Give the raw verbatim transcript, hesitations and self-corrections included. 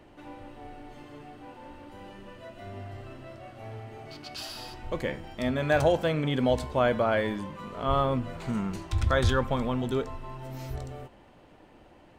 Okay, and then that whole thing we need to multiply by, um, hmm, probably zero point one will do it.